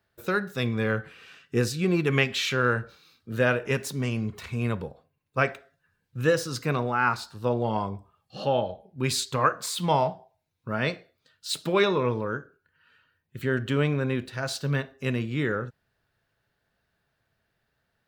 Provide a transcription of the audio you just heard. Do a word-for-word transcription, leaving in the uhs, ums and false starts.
Third thing there is you need to make sure that it's maintainable. Like this is going to last the long haul. We start small, right? Spoiler alert, if you're doing the New Testament in a year,